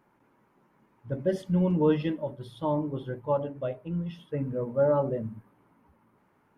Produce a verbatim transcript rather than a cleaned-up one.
The best-known version of the song was recorded by English singer Vera Lynn.